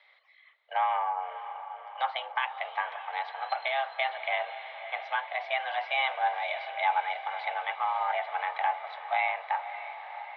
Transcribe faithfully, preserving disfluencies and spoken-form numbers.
no, no se impacten tanto con eso, ¿no? Porque yo pienso que mientras van creciendo recién, bueno, ellos ya van a ir conociendo mejor, ya se van a enterar por su cuenta.